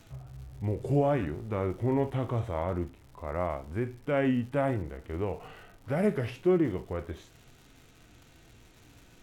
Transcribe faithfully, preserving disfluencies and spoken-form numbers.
もう怖いよ。だからこの高さあるから絶対痛いんだけど、誰か一人がこうやって